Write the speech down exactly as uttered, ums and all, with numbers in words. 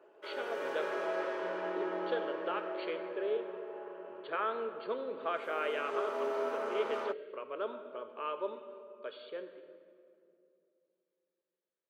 उच्चनन्दाक्षेत्रे झाङ्गझुङ् भाषायाः संस्कृतेः च प्रबलं प्रभावं पश्यन्ति।